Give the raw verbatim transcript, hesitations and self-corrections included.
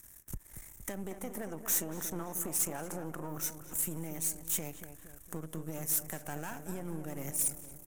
També té traduccions no oficials en rus, finès, txec, portuguès, català i en hongarès.